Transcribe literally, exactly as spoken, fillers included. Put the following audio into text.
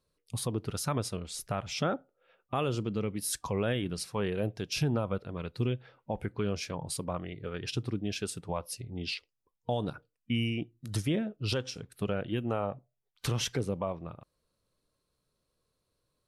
Osoby, które same są już starsze, ale żeby dorobić z kolei do swojej renty, czy nawet emerytury, opiekują się osobami w jeszcze trudniejszej sytuacji niż one. I dwie rzeczy, które jedna troszkę zabawna,